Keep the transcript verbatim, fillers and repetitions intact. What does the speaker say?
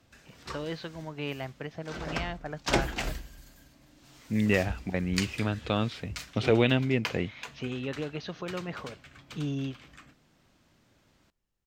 Todo eso como que la empresa lo ponía para los trabajadores. Ya, buenísima entonces. O sea, buen ambiente ahí. Sí, yo creo que eso fue lo mejor. Y